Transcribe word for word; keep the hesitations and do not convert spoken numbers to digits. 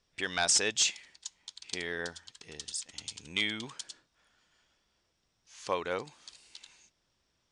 your message. Here is a new photo.